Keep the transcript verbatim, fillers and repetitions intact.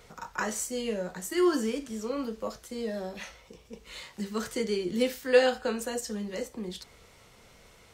assez, euh, assez osé, disons, de porter, euh, de porter les, les fleurs comme ça sur une veste, mais je